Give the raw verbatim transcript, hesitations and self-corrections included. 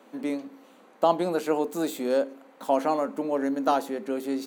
兵，当兵的时候自学，考上了中国人民大学哲学